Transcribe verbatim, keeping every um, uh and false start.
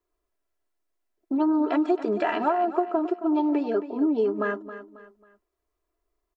Nhưng em thấy tình trạng á, có công chức công nhân bây giờ cũng nhiều mà.